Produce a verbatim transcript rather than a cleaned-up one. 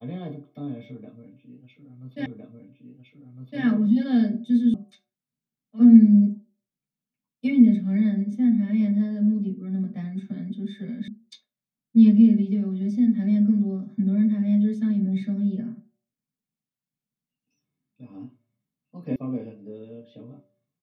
谈恋爱就当然是两个人之间的事，那从是两个人之间的事，那对啊，我觉得就是，嗯，因为你得承认，现在谈恋爱它的目的不是那么单纯，就是你也可以理解为，我觉得现在谈恋爱更多，很多人谈恋爱就是像一门生意啊。啊 ，OK，发表一下你的想法。